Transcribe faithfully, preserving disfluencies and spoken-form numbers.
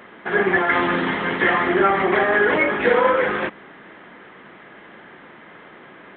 Don't know where it goes.